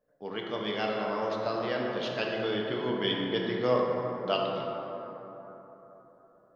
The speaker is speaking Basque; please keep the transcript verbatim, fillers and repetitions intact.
Urriko bigarren hamabostaldian eskainiko ditugu behin betiko datuak.